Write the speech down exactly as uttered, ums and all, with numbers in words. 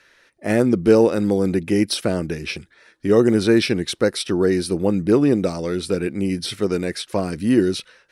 and the Bill and Melinda Gates Foundation. The organization expects to raise the one billion dollars that it needs for the next five years.